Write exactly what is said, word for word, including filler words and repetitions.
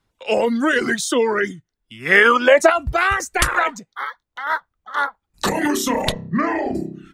I'm really sorry. You little bastard! Commissar, no!